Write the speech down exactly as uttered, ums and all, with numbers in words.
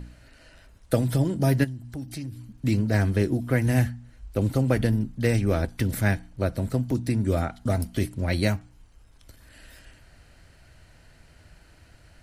Tổng thống Biden Putin điện đàm về Ukraine. Tổng thống Biden đe dọa trừng phạt và Tổng thống Putin dọa đoàn tuyệt ngoại giao.